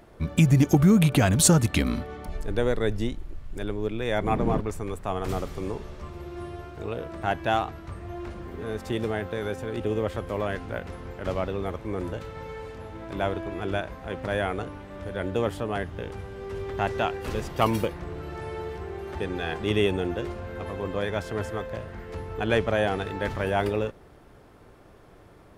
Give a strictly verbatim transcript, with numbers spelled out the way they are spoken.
ഇതിനെ ഉപയോഗിക്കാനും സാധിക്കും. എൻ്റെ പേര് റജി. നിലമ്പൂരിൽ ഏറനാട് മാർബിൾസ് എന്ന സ്ഥാപനം നടത്തുന്നു. ഞങ്ങൾ ടാറ്റ സ്റ്റീലുമായിട്ട് ഏകദേശം ഇരുപത് വർഷത്തോളമായിട്ട് ഇടപാടുകൾ നടത്തുന്നുണ്ട്. എല്ലാവർക്കും നല്ല അഭിപ്രായമാണ്. രണ്ട് വർഷമായിട്ട് ടാറ്റയുടെ സ്റ്റമ്പ് പിന്നെ ഡീൽ ചെയ്യുന്നുണ്ട്. അപ്പോൾ കൊണ്ടുപോയ കസ്റ്റമേഴ്സിനൊക്കെ നല്ല അഭിപ്രായമാണ്. ഇതിൻ്റെ ട്രയാങ്കിൾ